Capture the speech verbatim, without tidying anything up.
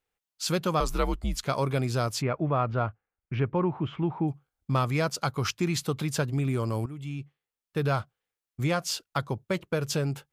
Svetová zdravotnícka organizácia uvádza, že poruchu sluchu má viac ako štyristotridsať miliónov ľudí, teda viac ako päť percent